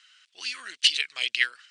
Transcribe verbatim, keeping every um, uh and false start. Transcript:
Will you repeat it, my dear?